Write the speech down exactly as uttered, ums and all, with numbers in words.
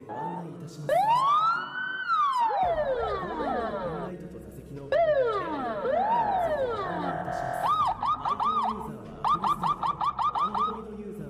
ご案内いたします。ペンライトと座席のご案内いたします。アイフォン ユーザーはフルスタート、Android ユーザー